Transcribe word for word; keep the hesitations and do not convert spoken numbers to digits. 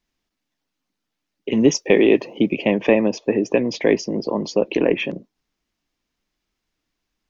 In this period he became famous for his demonstrations on circulation.